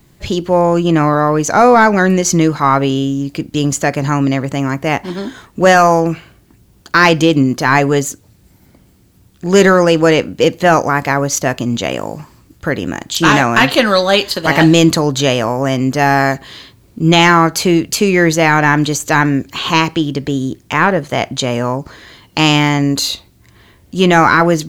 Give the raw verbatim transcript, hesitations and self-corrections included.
People, you know, are always, oh, I learned this new hobby, you could, being stuck at home and everything like that. Mm-hmm. Well, I didn't. I was literally what it, it felt like I was stuck in jail, pretty much. You I, know, I can relate to that. Like a mental jail. And uh, now, two two years out, I'm just, I'm happy to be out of that jail. And, you know, I was